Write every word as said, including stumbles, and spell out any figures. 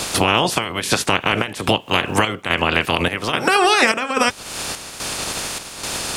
as well, so it was just like, I mentioned what like road name I live on, and he was like, no way, I know where that